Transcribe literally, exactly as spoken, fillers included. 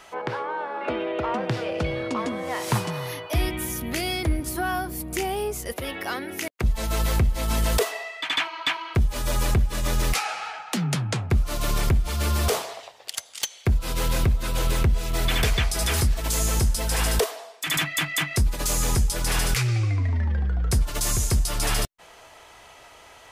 It's been twelve days, I think I'm